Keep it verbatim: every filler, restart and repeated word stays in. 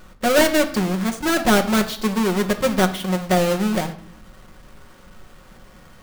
The weather, too, has no doubt much to do with the production of diarrhea.